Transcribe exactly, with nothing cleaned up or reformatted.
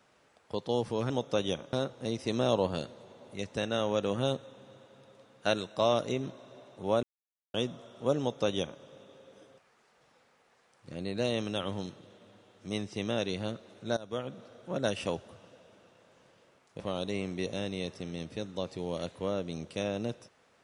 قطوفها مضطجع أي ثمارها يتناولها القائم والقاعد والمضطجع، يعني لا يمنعهم من ثمارها لا بعد ولا شوك. وعليهم بآنية من فضة وأكواب كانت